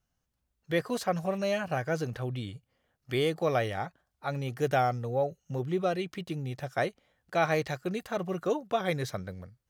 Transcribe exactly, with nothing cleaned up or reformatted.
बेखौ सानहरनाया रागा जोंथाव दि बे गलाया आंनि गोदान न'आव मोब्लिबारि फिटिंनि थाखाय गाहाय थाखोनि थारफोरखौ बाहायनो सानदोंमोन!